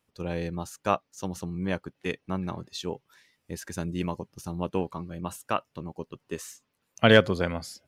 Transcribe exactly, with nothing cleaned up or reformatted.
捉えますか？そもそも迷惑って何なのでしょう？えー、すけさん、D マコットさんはどう考えますか？とのことです。ありがとうございます。